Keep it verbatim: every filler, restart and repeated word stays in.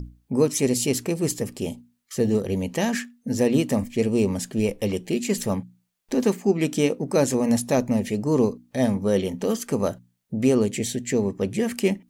Год Всероссийской выставки в саду Эрмитаж, залитом впервые в Москве электричеством, кто-то в публике, указывая на статную фигуру М В Лентовского в белой чесучевой поддевке,